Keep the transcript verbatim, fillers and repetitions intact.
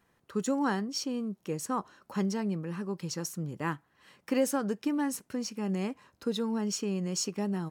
도종환 시인께서 관장님을 하고 계셨습니다. 그래서 느낌 한 스푼 시간에 도종환 시인의 시가 나오면